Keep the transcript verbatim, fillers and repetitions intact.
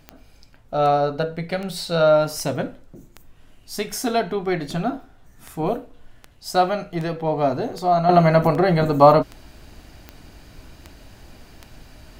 uh, that becomes uh, seven. six la two போய்டுச்சுனா four, seven இது போகாது. So அதனால் நம்ம என்ன பண்ணுறோம், இங்கே இருந்து பாரம்